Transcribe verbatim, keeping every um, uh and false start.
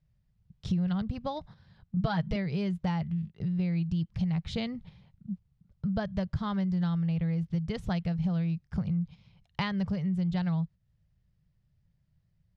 QAnon people, but there is that v- very deep connection. But the common denominator is the dislike of Hillary Clinton and the Clintons in general.